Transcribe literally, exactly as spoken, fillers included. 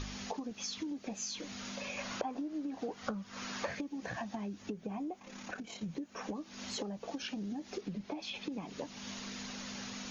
Correction, notation. Palais numéro un. Très bon travail égal, plus deux points sur la prochaine note de tâche finale.